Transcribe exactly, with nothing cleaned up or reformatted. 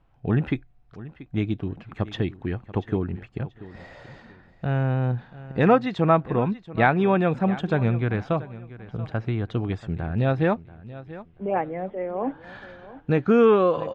올림픽 올림픽 얘기도 좀 겹쳐 있고요. 도쿄 올림픽이요. 어, 에너지 전환 포럼 양희원영 사무처장 연결해서 좀 자세히 여쭤보겠습니다. 안녕하세요. 네, 안녕하세요. 네, 그